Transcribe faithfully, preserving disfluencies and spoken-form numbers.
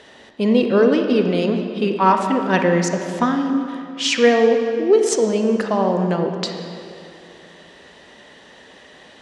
In the early evening, he often utters a fine, shrill, whistling call note.